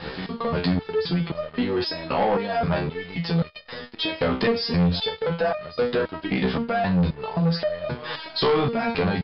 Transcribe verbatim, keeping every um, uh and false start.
what people gonna do for this week. And when viewers saying, oh yeah man, you need to like check out this and check out that, and it's like there could be a different band and all this kind of. So I went back and I